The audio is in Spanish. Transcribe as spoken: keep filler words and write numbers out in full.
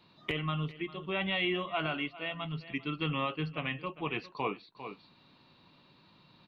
El manuscrito fue añadido a la lista de manuscritos del Nuevo Testamento por Scholz.